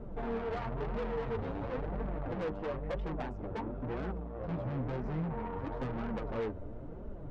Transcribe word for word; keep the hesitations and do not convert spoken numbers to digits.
Catching basketball. Yeah. Keeps me busy. Keeps my mind off.